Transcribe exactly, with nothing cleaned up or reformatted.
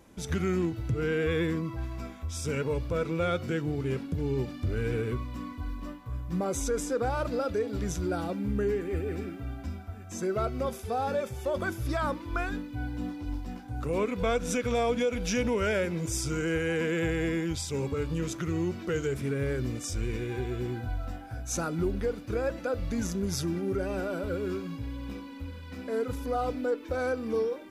Sgruppe, se può parlare di culi e puppe, ma se si parla dell'Islam, se vanno a fare fuoco e fiamme. Corbazze, Claudio Argenuense, sopra newsgruppe de Firenze, s'allunga il tretto a dismisura, il flamme è bello